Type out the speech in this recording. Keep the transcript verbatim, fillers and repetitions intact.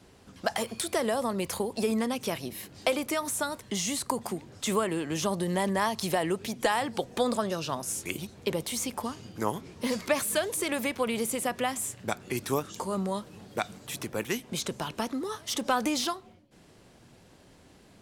Bah, tout à l'heure, dans le métro, il y a une nana qui arrive. Elle était enceinte jusqu'au cou. Tu vois, le, le genre de nana qui va à l'hôpital pour pondre en urgence. Oui. Et bah, tu sais quoi? Non. Personne s'est levé pour lui laisser sa place. Bah, et toi? Quoi, moi? Bah, tu t'es pas levé? Mais je te parle pas de moi, je te parle des gens.